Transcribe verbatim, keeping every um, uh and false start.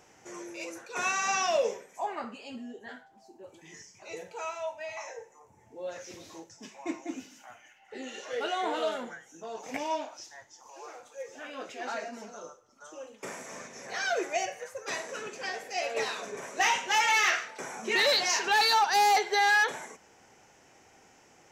It's cold. Oh, I'm getting good now. I'm suited up now. It's cold, man. What? It was cool. Hold on, hold on. Oh, come on. How you gonna trash it? Come on. Y'all be ready for somebody to come and try to save y'all. Lay, lay down. Get Bitch, lay your ass down.